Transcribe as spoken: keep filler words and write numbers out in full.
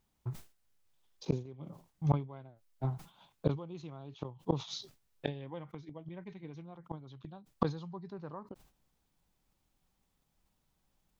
Sí, sí, muy, muy buena. Es buenísima, de hecho. Uf. Eh, bueno, pues igual mira que te quiero hacer una recomendación final. Pues es un poquito de terror,